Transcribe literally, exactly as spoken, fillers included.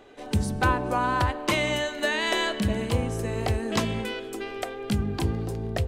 Spot right in their faces.